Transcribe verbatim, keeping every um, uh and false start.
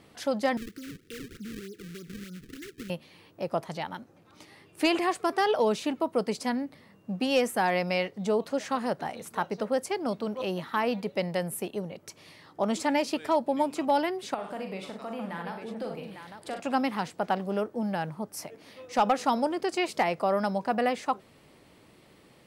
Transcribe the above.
শয্যার একথা জানান। ফিল্ড হাসপাতাল ও শিল্প প্রতিষ্ঠান বিএসআরএম এর যৌথ সহায়তায় স্থাপিত হয়েছে নতুন এই হাই ডিপেন্ডেন্সি ইউনিট। অনুষ্ঠানে শিক্ষা উপমন্ত্রী বলেন, সরকারি বেসরকারি নানা উদ্যোগে চট্টগ্রামের হাসপাতালগুলোর উন্নয়ন হচ্ছে। সবার সমন্বিত চেষ্টায় করোনা মোকাবেলায়